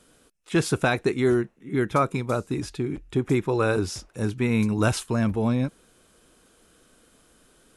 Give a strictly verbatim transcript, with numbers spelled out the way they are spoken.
Just the fact that you're you're talking about these two two people as as being less flamboyant.